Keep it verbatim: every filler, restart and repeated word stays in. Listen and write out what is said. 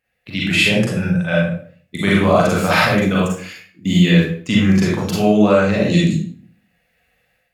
die patiënt. En uh, ik weet ook wel uit ervaring dat die uh, tien minuten controle, uh, je,